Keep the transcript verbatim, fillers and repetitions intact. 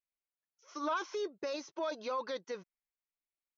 Fluffy baseball yogurt